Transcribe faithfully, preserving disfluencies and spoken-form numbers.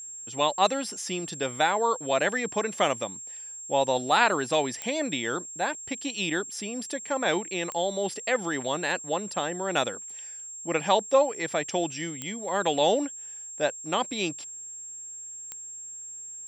while others seem to devour whatever you put in front of them. While the latter is always handier, that picky eater seems to come out in almost everyone at one time or another. Would it help, though, if I told you you aren't alone? That not being